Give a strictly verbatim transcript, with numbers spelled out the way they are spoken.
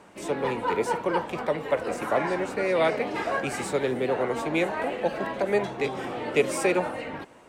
son los intereses con los que estamos participando en ese debate y si son el mero conocimiento o justamente terceros